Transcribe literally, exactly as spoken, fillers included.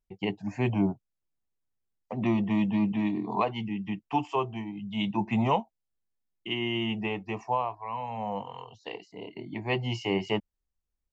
qui est truffé de, de, de, de, de, on va dire de, de toutes sortes de, d'opinions. Et des, des fois, vraiment, c'est, c'est, je vais dire, c'est, c'est